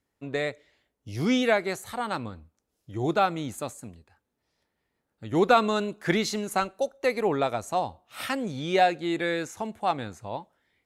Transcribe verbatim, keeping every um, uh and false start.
근데 유일하게 살아남은 요담이 있었습니다. 요담은 그리심산 꼭대기로 올라가서 한 이야기를 선포하면서